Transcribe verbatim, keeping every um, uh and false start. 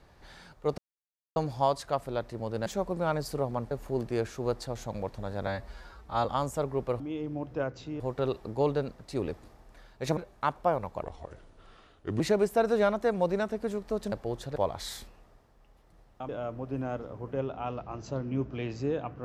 প্রথম হজ কাফেলাটি মদিনায় সহকর্মী আনিসুর রহমানকে ফুল দিয়ে শুভেচ্ছা ও সংবর্ধনা জানায় আল আনসার গ্রুপের আমি এই মুহূর্তে আছি হোটেল গোল্ডেন টিউলিপ এসব আপ্যায়ন করা হয়। বিষয় বিস্তারিত জানাতে মদিনা থেকে যুক্ত হচ্ছেন পৌঁছাতে পলাশ। মদিনার হোটেল আল আনসার নিউ প্লেসে